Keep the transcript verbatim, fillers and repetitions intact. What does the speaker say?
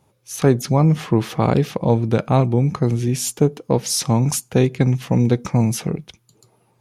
Sides one through five of the album consisted of songs taken from the concert.